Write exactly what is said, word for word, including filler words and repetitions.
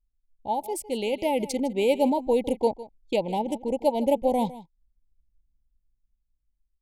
ஆபீஸ்க்கு லேட் ஆயிடுச்சுன்னு வேகமா போயிட்டு இருக்கோம். எவனாவது குறுக்க வந்துட போறான்.